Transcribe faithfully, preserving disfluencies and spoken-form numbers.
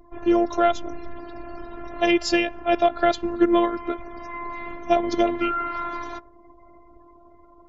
The old Craftsman. I hate to say it, I thought Craftsman were good mowers, but that one's got them beat.